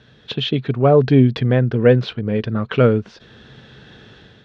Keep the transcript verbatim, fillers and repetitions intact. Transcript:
so she could well do to mend the rents we made in our clothes.